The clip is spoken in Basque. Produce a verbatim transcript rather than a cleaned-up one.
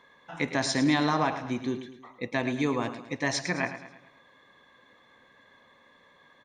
eta seme-alabak ditut, eta bilobak, eta eskerrak.